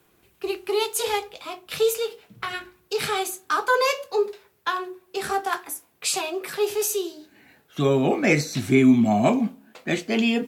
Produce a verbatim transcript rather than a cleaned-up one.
Grüezi, Herr, Herr Kiesling. Äh, ich heiße Adonet und ähm, ich habe da ein Geschenk für Sie. So, merci vielmals. Das ist der liebe